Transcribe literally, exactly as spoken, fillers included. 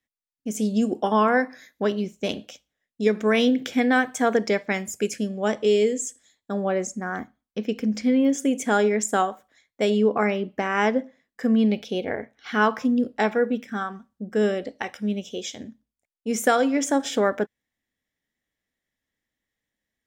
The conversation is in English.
You see, you are what you think. Your brain cannot tell the difference between what is and what is not. If you continuously tell yourself that you are a bad communicator, how can you ever become good at communication? You sell yourself short, but